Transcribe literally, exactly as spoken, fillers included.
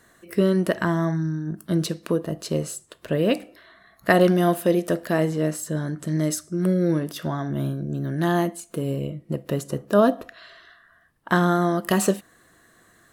Când am început acest proiect, care mi-a oferit ocazia să întâlnesc mulți oameni minunați de, de peste tot, uh, ca să